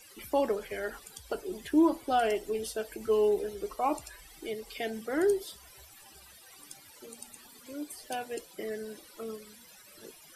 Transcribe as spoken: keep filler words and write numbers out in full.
photo here. But to apply it, we just have to go in the crop in Ken Burns. Let's have it in um,